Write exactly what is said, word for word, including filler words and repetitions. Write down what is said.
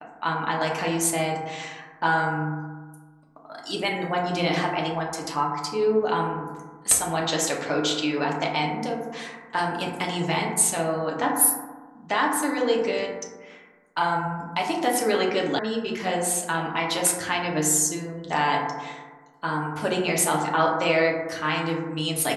Um, I like how you said, um, even when you didn't have anyone to talk to, um, someone just approached you at the end of um, an event. So that's that's a really good. Um, I think that's a really good lesson because um, I just kind of assumed that um, putting yourself out there kind of means like